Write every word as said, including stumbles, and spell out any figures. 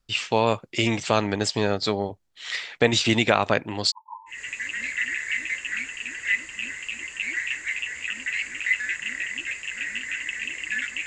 ich vor, irgendwann, wenn es mir so, wenn ich weniger arbeiten muss.